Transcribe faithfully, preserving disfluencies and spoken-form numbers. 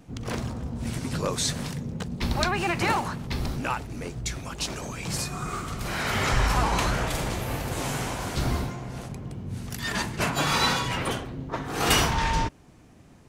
Be close. What are we gonna do? Not make too much noise.